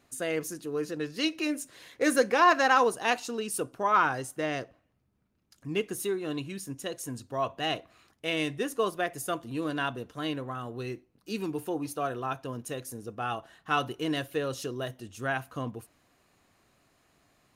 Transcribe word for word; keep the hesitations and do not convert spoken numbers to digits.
same situation as Jenkins is a guy that I was actually surprised that Nick Caserio and the Houston Texans brought back. And this goes back to something you and I have been playing around with even before we started Locked On Texans about how the N F L should let the draft come before